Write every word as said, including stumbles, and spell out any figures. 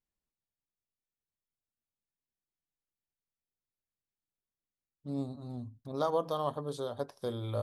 مم. مم. لا برضه انا ما بحبش حته